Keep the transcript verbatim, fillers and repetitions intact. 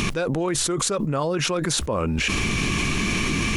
That boy soaks up knowledge like a sponge.